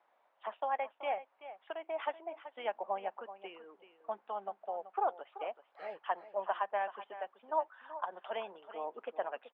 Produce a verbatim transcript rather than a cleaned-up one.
誘われて、それで初めて通訳翻訳っていう本当のこうプロとして日本語働く人たちのあのトレーニングを受けたのがきっ